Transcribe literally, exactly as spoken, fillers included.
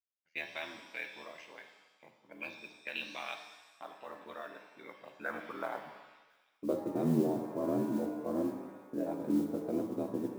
فيها فعلًا جرأة شوية، فالناس بتتكلم بقى على حوار الجرأة اللي بتبقى في أفلامه كلّها دي. بس كمان مؤخرًا، مؤخرًا يعني المسلسلات بتاعته بت